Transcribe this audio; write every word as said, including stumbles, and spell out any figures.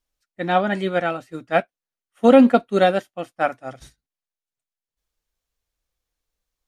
que anaven a alliberar la ciutat foren capturades pels tàrtars.